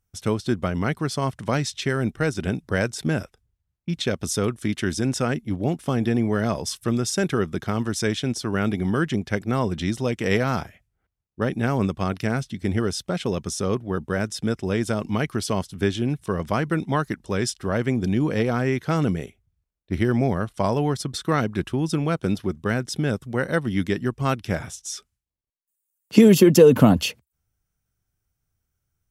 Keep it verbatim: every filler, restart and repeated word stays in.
It's hosted by Microsoft Vice Chair and President Brad Smith. Each episode features insight you won't find anywhere else from the center of the conversation surrounding emerging technologies like A I. Right now in the podcast, you can hear a special episode where Brad Smith lays out Microsoft's vision for a vibrant marketplace driving the new A I economy. To hear more, follow or subscribe to Tools and Weapons with Brad Smith wherever you get your podcasts. Here's your Daily Crunch.